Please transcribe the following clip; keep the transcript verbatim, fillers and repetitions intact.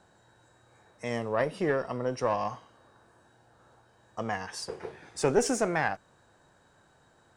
And right here, I'm going to draw a mass. So this is a mass.